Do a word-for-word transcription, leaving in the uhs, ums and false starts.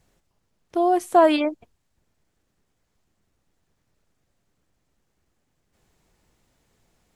Todo está bien.